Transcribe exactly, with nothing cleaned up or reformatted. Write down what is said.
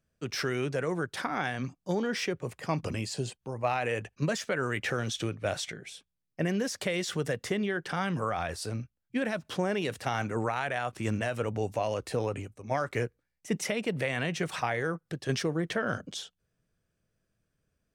true that over time, ownership of companies has provided much better returns to investors. And in this case, with a ten-year time horizon, you would have plenty of time to ride out the inevitable volatility of the market to take advantage of higher potential returns.